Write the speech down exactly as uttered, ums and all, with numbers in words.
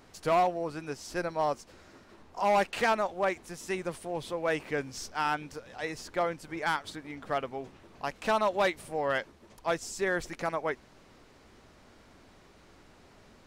Star Wars in the cinemas. Oh, I cannot wait to see The Force Awakens, and it's going to be absolutely incredible. I cannot wait for it. I seriously cannot wait.